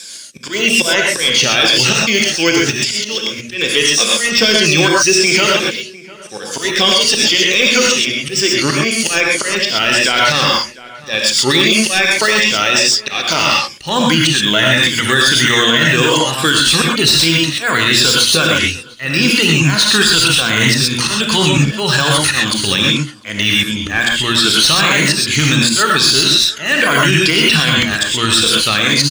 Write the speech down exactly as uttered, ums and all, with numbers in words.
Green Flag Franchise will help you explore the potential and benefits of franchising your existing company. For a free consultation and coaching, visit green flag franchise dot com. That's green flag franchise dot com. Palm Beach Atlantic University Orlando offers three distinct areas of study: an evening Master's of Science in Clinical Mental Health Counseling, an evening Bachelor's of Science in Human Services, and our new daytime Bachelor's of Science